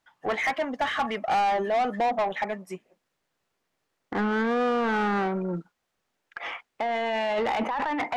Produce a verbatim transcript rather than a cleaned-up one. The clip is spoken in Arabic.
والحاكم بتاعها بيبقى اللي هو البابا والحاجات دي. آه. آه لا انت عارفه انا